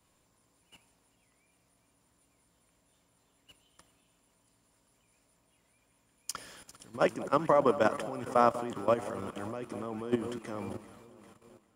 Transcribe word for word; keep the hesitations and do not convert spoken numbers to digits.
They're making, I'm probably about twenty-five feet away from it. They're making no move to come